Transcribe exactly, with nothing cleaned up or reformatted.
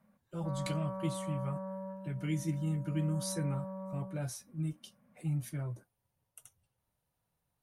Lors du Grand Prix suivant, le Brésilien Bruno Senna remplace Nick Heidfeld.